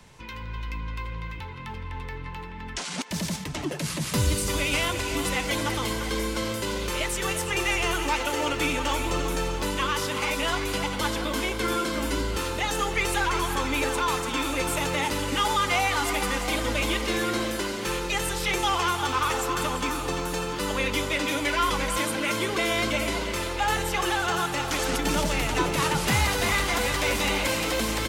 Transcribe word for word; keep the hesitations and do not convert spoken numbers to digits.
It's two a.m. Who's that ringing my phone? It's you explaining why you don't want to be alone. Now I should hang up and watch you put me through. There's no reason for me to talk to you except that no one else makes me feel the way you do. It's a shame, boy, my heart is hooked on you. Well, you've been doing me wrong ever since I let you in, yeah. But it's your love that pushes me to nowhere. I've got a bad, bad habit, baby.